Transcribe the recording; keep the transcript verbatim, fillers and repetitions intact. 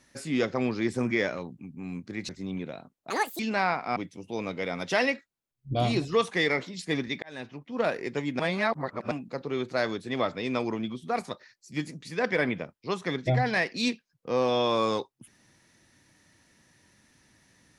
Россию, а к тому же СНГ перечисления мира, оно сильно быть, условно говоря, начальник, да. И жесткая иерархическая вертикальная структура, это видно, которые выстраиваются, неважно, и на уровне государства, всегда пирамида, жесткая вертикальная, да. И э,